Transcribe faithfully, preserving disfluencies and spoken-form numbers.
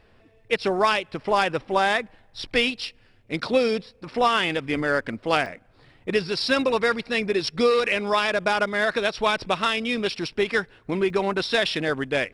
It's a right to fly the flag. Speech includes the flying of the American flag. It is the symbol of everything that is good and right about America. That's why it's behind you, Mister Speaker, when we go into session every day.